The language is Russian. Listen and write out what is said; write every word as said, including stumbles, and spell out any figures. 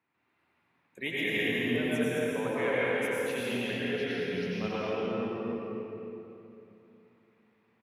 Третья рекомендация предполагает обеспечение поддержки международного уровня.